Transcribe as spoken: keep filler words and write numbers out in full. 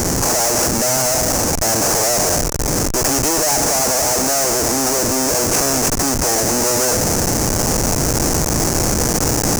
Christ now and forever. If you do that, Father, I know that we will be a changed people. We will live